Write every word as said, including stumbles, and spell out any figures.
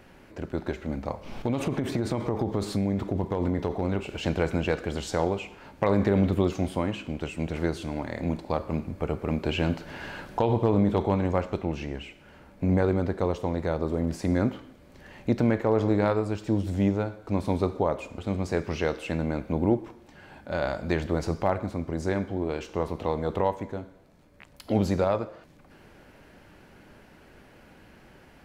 terapêutica experimental. O nosso grupo de investigação preocupa-se muito com o papel da mitocôndria, as centrais energéticas das células, para além de ter muitas outras funções, que muitas, muitas vezes não é muito claro para, para, para muita gente. Qual é o papel da mitocôndria em várias patologias? Nomeadamente aquelas que estão ligadas ao envelhecimento e também aquelas ligadas a estilos de vida que não são os adequados. Nós temos uma série de projetos em andamento no grupo, desde a doença de Parkinson, por exemplo, a esclerose lateral amiotrófica, obesidade.